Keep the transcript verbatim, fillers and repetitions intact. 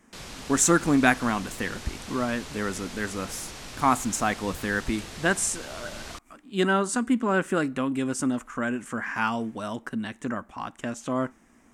we're circling back around to therapy. Right. There was a there's a constant cycle of therapy. That's, uh, you know, some people I feel like don't give us enough credit for how well connected our podcasts are.